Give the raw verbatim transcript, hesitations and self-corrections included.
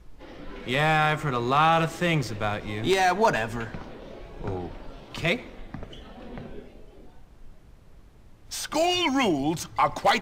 Yeah, I've heard a lot of things about you. Yeah, whatever. Okay. School rules are quite